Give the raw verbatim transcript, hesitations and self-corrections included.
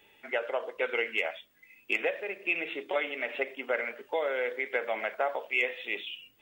γιατρό από το κέντρο υγείας. Η δεύτερη κίνηση που έγινε σε κυβερνητικό επίπεδο μετά από πιέσεις